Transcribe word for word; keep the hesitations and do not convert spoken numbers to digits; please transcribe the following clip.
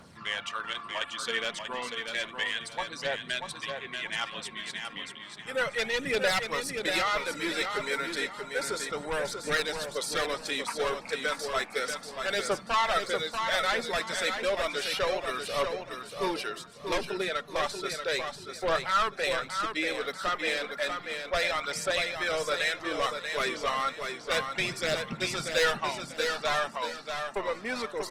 Band tournament, like you say, that's grown to ten bands. What has that meant to the Indianapolis Music Community? You know, in Indianapolis, beyond the music community, this is the world's greatest facility for events like this. And it's a product, and, it's, and I like to say, built on the shoulders of Hoosiers, locally and across the state. For our bands to be able to come in and play on the same field that Andrew Luck plays on, that means that this is their home, this is our home. From a musical